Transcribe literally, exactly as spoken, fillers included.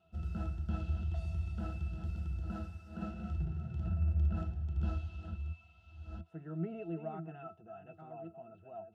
So you're immediately rocking out to that. That's a lot of fun as well.